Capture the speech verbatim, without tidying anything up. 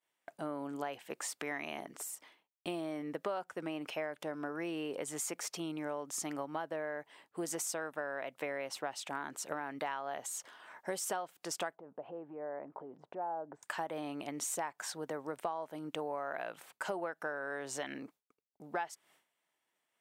own life experience. In the book, the main character, Marie, is a sixteen-year-old single mother who is a server at various restaurants around Dallas. Her self-destructive behavior includes drugs, cutting, and sex with a revolving door of coworkers and rest.